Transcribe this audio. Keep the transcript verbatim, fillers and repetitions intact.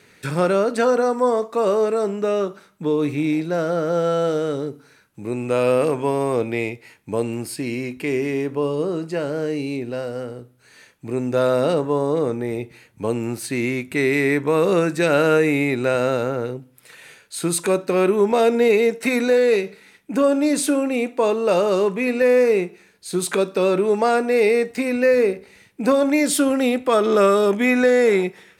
ঝর ঝর মকরন্দ বহিলা বৃন্দাবনে বংশীকে বজাইলা বৃন্দাবনে বংশীকে বজাইলা শুষ্ক তরুମାନେ ଥିଲେ ଧ୍ୱନି ଶୁଣି ପଲ୍ଲବିଲେ শুষ্ক তরুମାନେ ଥିଲେ ଧ୍ୱନି ଶୁଣି ପଲ୍ଲବିଲେ